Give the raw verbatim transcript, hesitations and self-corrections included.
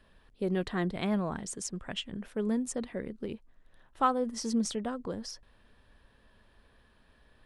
He had no time to analyze this impression, for Lynn said hurriedly, "Father, this is Mister Douglas."